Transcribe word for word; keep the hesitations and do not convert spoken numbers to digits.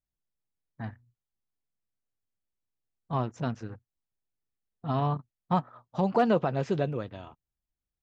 哎，哦，这样子。哦，啊，宏观的反而是人为的哦。